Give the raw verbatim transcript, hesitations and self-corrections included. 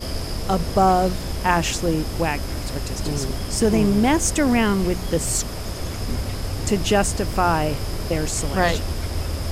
above Ashley Wagner's artistic school. Mm. So they mm. messed around with this to justify their selection. Right.